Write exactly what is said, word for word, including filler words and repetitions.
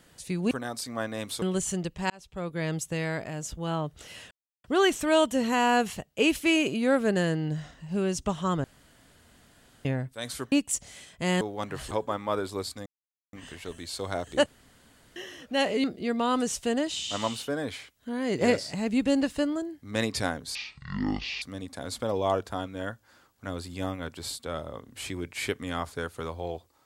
few weeks pronouncing my name. So listen to past programs there as well. Really thrilled to have Afi Järvinen, who is Bahamian here. Thanks for weeks and wonderful. I hope my mother's listening because she'll be so happy. Now, your mom is Finnish? My mom's Finnish. All right. Yes. Hey, have you been to Finland? Many times. Yes. Many times. I spent a lot of time there. When I was young, I just uh, she would ship me off there for the whole